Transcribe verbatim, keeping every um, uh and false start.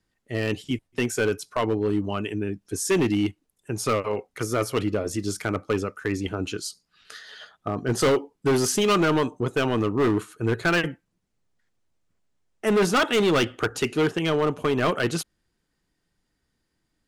and he thinks that it's probably one in the vicinity. And so, because that's what he does, he just kind of plays up crazy hunches. Um, and so there's a scene on them on, with them on the roof, and they're kind of, and there's not any like particular thing I want to point out. I just